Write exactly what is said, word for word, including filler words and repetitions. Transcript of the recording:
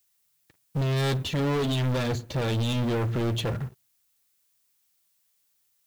Need to invest in your future.